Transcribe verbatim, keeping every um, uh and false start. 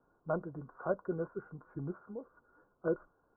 nannte den zeitgenössischen Zynismus als